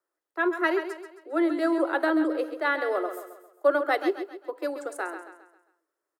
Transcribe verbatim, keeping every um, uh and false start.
tamxarit woni lewru adandu e hitande wolof kono kadi ko kewu cosaan